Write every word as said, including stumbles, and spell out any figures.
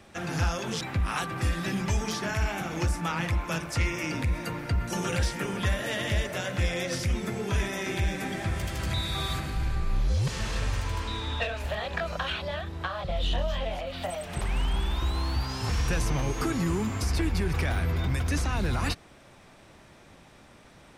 عدل الموجة واسمع البارتي كورج الولاد على جوي رمضانكم أحلى على جوهرة اف ام. تسمعوا كل يوم استوديو الكعب من تسعة للعشرة.